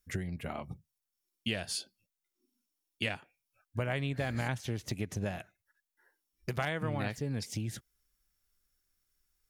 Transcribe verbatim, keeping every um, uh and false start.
dream job. Yes. Yeah. But I need that master's to get to that. If I ever want to sit in a C